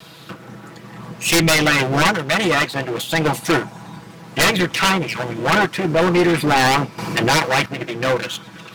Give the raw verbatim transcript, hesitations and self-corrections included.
She may lay one or many eggs into a single fruit. The eggs are tiny, only one or two millimeters long, and not likely to be noticed.